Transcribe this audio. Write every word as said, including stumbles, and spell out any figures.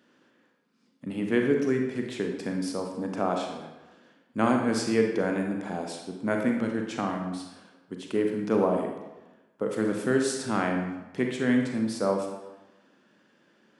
And he vividly pictured to himself Natasha, not as he had done in the past, with nothing but her charms, which gave him delight, but for the first time picturing to himself